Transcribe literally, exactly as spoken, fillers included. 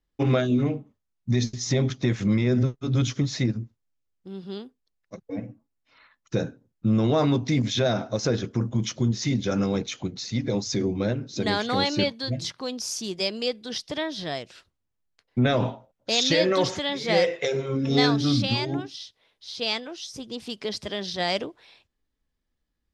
O humano, desde sempre, teve medo do desconhecido. Uhum. Ok? Portanto, não há motivo já, ou seja, porque o desconhecido já não é desconhecido, é um ser humano, Não, sabemos que é não um é ser medo do humano. desconhecido, é medo do estrangeiro. Não, É medo do estrangeiro. xenofobia é Não, medo do. xenos, xenos significa estrangeiro